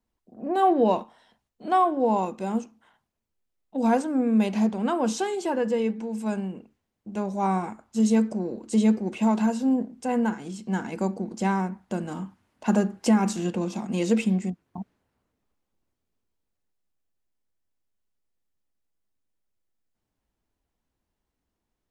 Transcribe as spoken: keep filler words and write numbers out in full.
那我那我比方说，我还是没太懂。那我剩下的这一部分的话，这些股这些股票，它是在哪一哪一个股价的呢？它的价值是多少？也是平均。